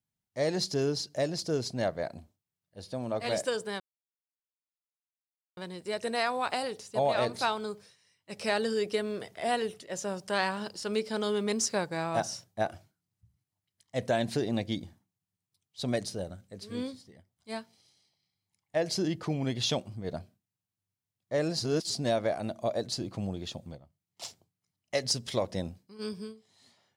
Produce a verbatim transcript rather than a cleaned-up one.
Alle steds, alle steds nærværende. Altså, det må nok alle være... steds nærværende. Ja, den er overalt. Den overalt. bliver omfavnet af kærlighed igennem alt, altså, der er, som ikke har noget med mennesker at gøre ja, også. Ja, at der er en fed energi, som altid er der. Altid mm. eksisterer. Ja. Altid i kommunikation med dig. Alle steds nærværende og altid i kommunikation med dig. Altid plugged in. Mm-hmm.